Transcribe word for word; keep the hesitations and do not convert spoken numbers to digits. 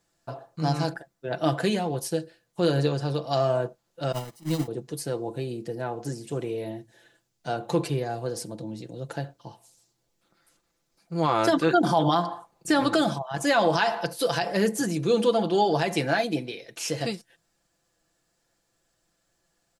那他嗯可能呃可以啊，我吃，或者就他说呃呃今天我就不吃了，我可以等下我自己做点呃 cookie 啊或者什么东西。我说可以好，哇，这这样不更好吗？这样不更好啊？这样我还呃做还呃自己不用做那么多，我还简单一点点。切，这